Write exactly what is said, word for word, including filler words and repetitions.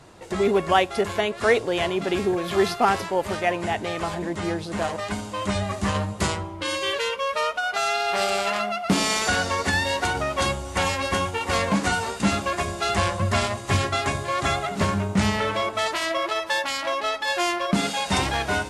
We would like to thank greatly anybody who was responsible for getting that name one hundred years ago.